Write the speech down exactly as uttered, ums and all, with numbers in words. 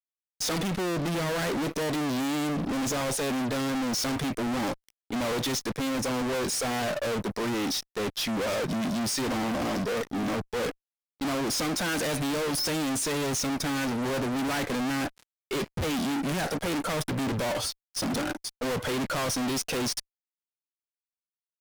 some people will be alright with that in the end when it's all said and done, and some people won't. You know, it just depends on what side of the bridge that you uh you, you sit on on that, you know. But you know, sometimes, as the old saying says, sometimes whether we like it or not, it pay you you have to pay the cost to be the boss sometimes, or pay the cost in this case